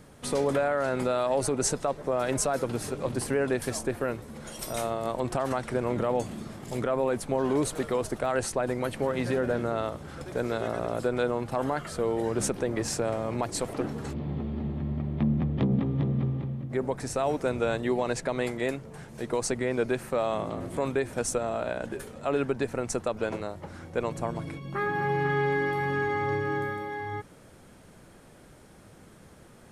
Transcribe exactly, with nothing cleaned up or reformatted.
So over there, and uh, also the setup uh, inside of this of this rear diff is different uh, on tarmac than on gravel. On gravel it's more loose because the car is sliding much more easier than uh, than, uh, than than on tarmac. So the setting is uh, much softer. Gearbox is out and the new one is coming in because again the diff, uh, front diff has uh, a little bit different setup than uh, than on tarmac.